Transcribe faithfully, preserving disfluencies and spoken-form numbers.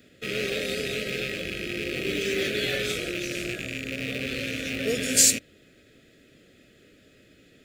Well, this